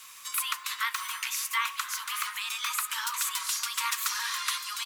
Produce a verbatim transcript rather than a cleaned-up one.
See, I know you wish time, so if you're ready, let's go. See, we got a fun.